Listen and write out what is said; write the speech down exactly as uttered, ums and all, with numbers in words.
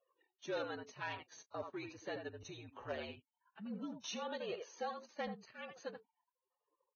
German tanks are free to send them to Ukraine. I mean, will Germany itself send tanks? And